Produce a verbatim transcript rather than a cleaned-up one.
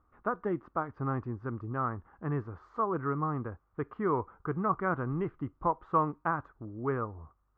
That dates back to nineteen seventy-nine and is a solid reminder The Cure could knock out a nifty pop song at will.